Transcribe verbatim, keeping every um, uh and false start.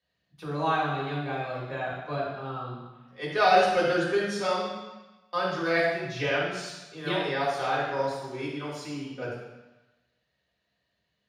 to rely on a young guy like that, but, um It does, but there's been some undrafted gems, you know, on Yep. the outside across the league. You don't see a